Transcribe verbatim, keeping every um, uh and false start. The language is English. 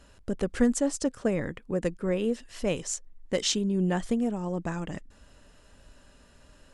But the princess declared with a grave face that she knew nothing at all about it.